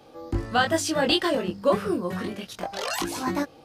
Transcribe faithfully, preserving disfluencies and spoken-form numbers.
私は理科よりごふん遅れてきた。わた